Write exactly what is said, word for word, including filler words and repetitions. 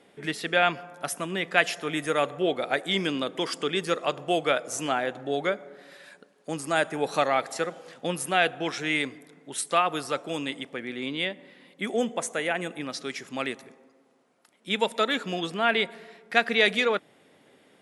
для себя основные качества лидера от Бога, а именно то, что лидер от Бога знает Бога, он знает Его характер, он знает Божьи уставы, законы и повеления, и он постоянен и настойчив в молитве. И, во-вторых, мы узнали, как реагировать